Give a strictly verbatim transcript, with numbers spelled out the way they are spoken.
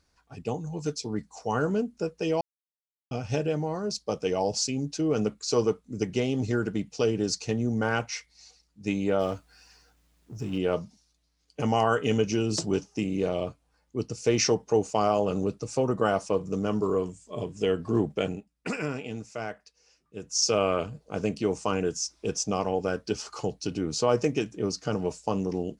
I don't know if it's a requirement that they all uh, had M Rs, but they all seem to. And the, so the, the game here to be played is, can you match the, uh, the uh, M R images with the, uh, with the facial profile and with the photograph of the member of, of their group. And in fact, it's, uh, I think you'll find it's, it's not all that difficult to do. So I think it, it was kind of a fun little